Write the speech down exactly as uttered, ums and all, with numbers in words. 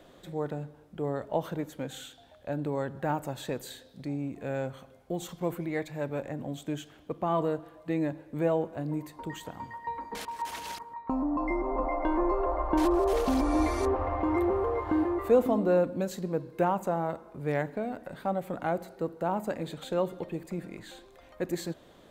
worden door algoritmes en door datasets die uh, ons geprofileerd hebben en ons dus bepaalde dingen wel en niet toestaan. Veel van de mensen die met data werken gaan ervan uit dat data in zichzelf objectief is. Het is een